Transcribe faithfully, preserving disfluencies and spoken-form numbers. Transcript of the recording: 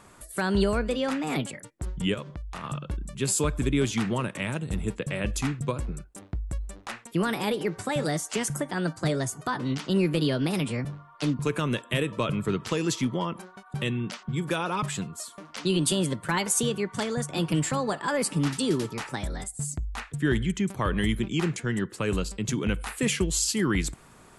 from your video manager. Yep. Uh, just select the videos you want to add and hit the Add To button. If you want to edit your playlist, just click on the playlist button in your video manager and click on the edit button for the playlist you want, and you've got options. You can change the privacy of your playlist and control what others can do with your playlists. If you're a YouTube partner, you can even turn your playlist into an official series.